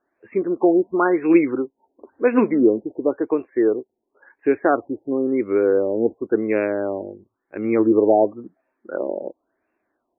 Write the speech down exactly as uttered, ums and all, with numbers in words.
sinto-me com isso mais livre. Mas no dia em que isso tiver que acontecer, se eu achar que isso não inibe em absoluto a minha, a minha liberdade,